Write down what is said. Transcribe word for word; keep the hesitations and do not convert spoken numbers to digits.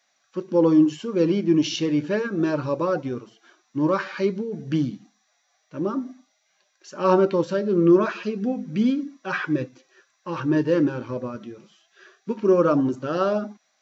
Futbol oyuncusu Velidun Şerif'e merhaba diyoruz. Nurahhibu bi. Tamam. Mesela Ahmet olsaydı nurahhibu bi Ahmet. Ahmet'e merhaba diyoruz. Bu programımızda